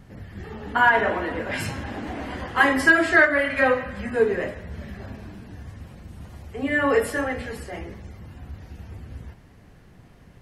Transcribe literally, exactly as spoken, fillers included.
I don't want to do it. I'm so sure I'm ready to go. You go do it. And you know, it's so interesting.